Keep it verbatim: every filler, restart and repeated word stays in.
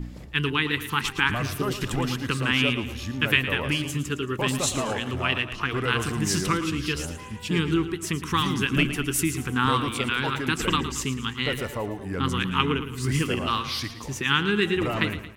and the way they flash back and forth between the main event that leads into the revenge story and the way they play with that. It's like, this is totally just, you know, little bits and crumbs that lead to the season finale, you know? Like, that's what I was seeing in my head. I was like, I would have really loved to see. I know they did it with Peyton.